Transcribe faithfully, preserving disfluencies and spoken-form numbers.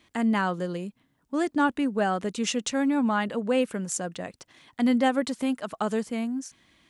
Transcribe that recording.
And now, Lily, will it not be well that you should turn your mind away from the subject, and endeavour to think of other things?